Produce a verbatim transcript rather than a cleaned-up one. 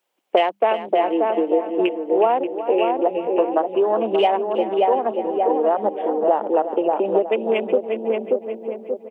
tratan de, de desvirtuar eh, las informaciones y a las personas que se programan la, la prensa independiente.